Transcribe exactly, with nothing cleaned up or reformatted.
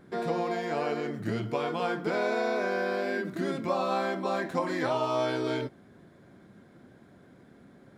Coney Island, goodbye my babe, goodbye my Coney Island.